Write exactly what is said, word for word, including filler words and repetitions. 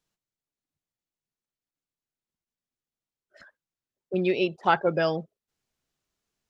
When you ate Taco Bell.